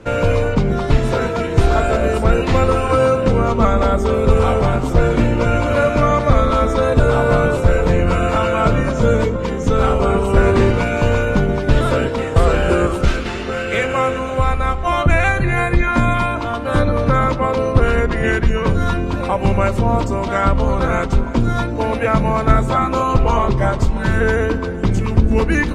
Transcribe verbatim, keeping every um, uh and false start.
My photo gabonatu, obiamona sano bonkatu, tu